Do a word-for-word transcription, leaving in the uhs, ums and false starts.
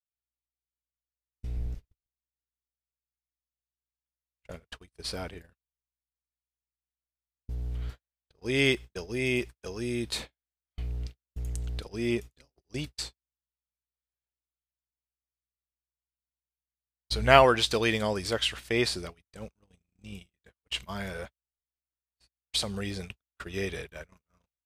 Trying to tweak this out here. Delete, delete, delete, delete, delete. So now we're just deleting all these extra faces that we don't really need, which Maya, for some reason, created. I don't know.